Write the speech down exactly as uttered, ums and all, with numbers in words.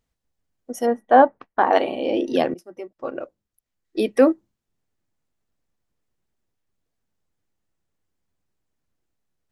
O sea, está padre y al mismo tiempo no. ¿Y tú?